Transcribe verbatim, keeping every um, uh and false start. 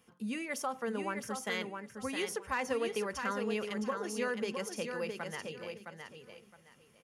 You yourself are in the one percent. Were you surprised by what they were telling you, and what was your biggest takeaway from that meeting?